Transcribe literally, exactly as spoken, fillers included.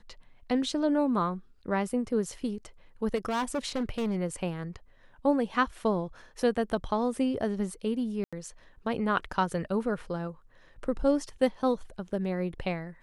M. Gillenormand, rising to his feet, with a glass of champagne in his hand, only half full so that the palsy of his eighty years might not cause an overflow, proposed the health of the married pair.